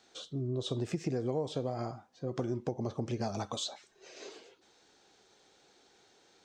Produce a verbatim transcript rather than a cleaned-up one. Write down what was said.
no son difíciles, luego se va, se va poniendo un poco más complicada la cosa.